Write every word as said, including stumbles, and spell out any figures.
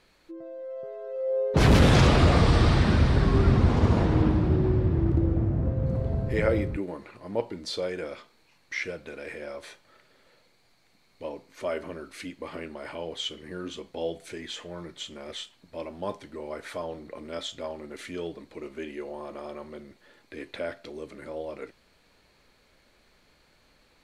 Hey, how you doing? I'm up inside a shed that I have about five hundred feet behind my house, and here's a bald-faced hornet's nest. About a month ago I found a nest down in the field and put a video on on them, and they attacked the living hell out of it.